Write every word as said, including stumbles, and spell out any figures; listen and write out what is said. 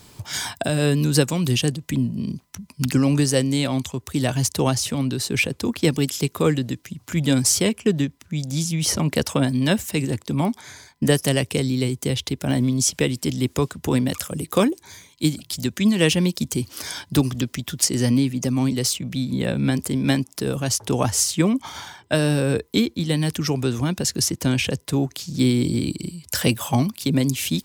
Euh, nous avons déjà depuis de longues années entrepris la restauration de ce château qui abrite l'école depuis plus d'un siècle, depuis dix-huit cent quatre-vingt-neuf exactement, date à laquelle il a été acheté par la municipalité de l'époque pour y mettre l'école, et qui depuis ne l'a jamais quitté. Donc depuis toutes ces années, évidemment, il a subi maintes et maintes restaurations, euh, et il en a toujours besoin parce que c'est un château qui est très grand, qui est magnifique,